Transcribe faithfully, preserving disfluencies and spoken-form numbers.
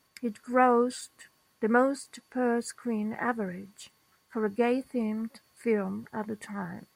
It grossed the most per screen average for a gay-themed film at the time.